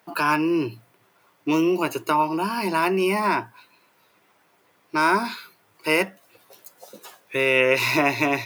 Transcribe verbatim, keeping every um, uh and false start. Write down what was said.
กัน มึงกว่าจะจองได้ร้านเนี้ยนะเพชร เพ